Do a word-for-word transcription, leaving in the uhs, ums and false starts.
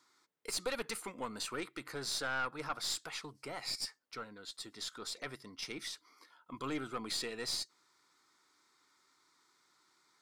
It's a bit of a different one this week because uh, we have a special guest joining us to discuss everything Chiefs. And believe us when we say this,